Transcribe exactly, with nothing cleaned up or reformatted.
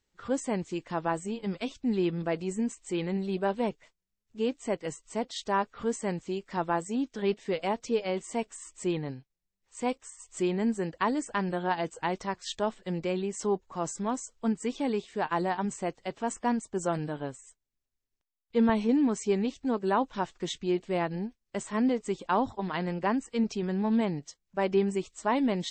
Crescency-Cover sie im echten Leben bei diesen Szenen lieber weg. G Z S Z stark Crescency-Cover sie dreht für R T L Sexszenen. Sexszenen sind alles andere als Alltagsstoff im Daily Soap-Kosmos und sicherlich für alle am Set etwas ganz Besonderes. Immerhin muss hier nicht nur glaubhaft gespielt werden, es handelt sich auch um einen ganz intimen Moment, bei dem sich zwei Menschen